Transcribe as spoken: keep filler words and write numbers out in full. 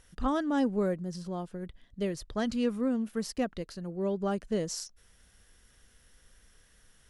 Upon my word, Missus Lawford, there's plenty of room for skeptics in a world like this.